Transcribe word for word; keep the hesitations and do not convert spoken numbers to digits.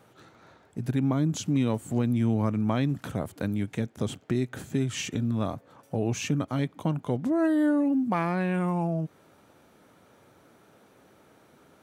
It reminds me of when you are in Minecraft and you get those big fish in the ocean icon go bow, bow.